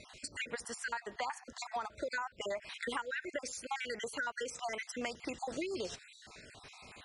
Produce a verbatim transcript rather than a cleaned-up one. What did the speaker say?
newspapers decide that that's what they want to put out there, and however they slant it is how they slant it to make people read it.